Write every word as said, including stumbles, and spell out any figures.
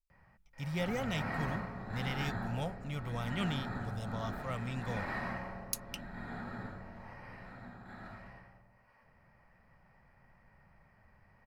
Iria rĩa Naikuru nĩ rĩrĩ ngumo nĩ ũndũ wa nyoni mũthemba wa flamingo.